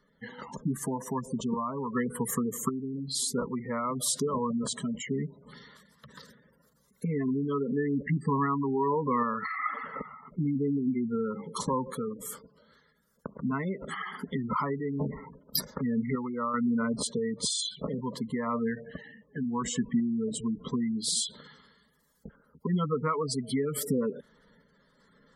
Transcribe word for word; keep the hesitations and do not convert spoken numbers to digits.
Before fourth of July, we're grateful for the freedoms that we have still in this country. And we know that many people around the world are moving into the cloak of night and hiding. And here we are in the United States, able to gather and worship you as we please. We know that that was a gift that